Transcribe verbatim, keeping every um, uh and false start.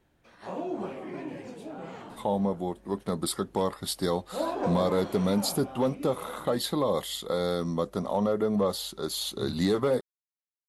Liggame word ook nou beskikbaar gestel, maar uh, ten minste twintig gijslaars um, wat in aanhouding was, is uh, lewe